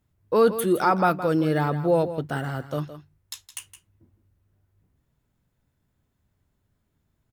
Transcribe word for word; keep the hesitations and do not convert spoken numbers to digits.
Otu agbakọnyere abụọ pụtara atọ.